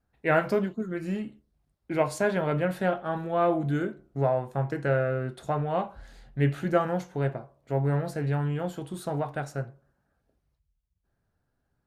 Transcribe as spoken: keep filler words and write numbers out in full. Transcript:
Et en même temps, du coup, je me dis, genre ça, j'aimerais bien le faire un mois ou deux, voire enfin peut-être euh, trois mois, mais plus d'un an, je pourrais pas. Genre au bout d'un moment, ça devient ennuyant, surtout sans voir personne.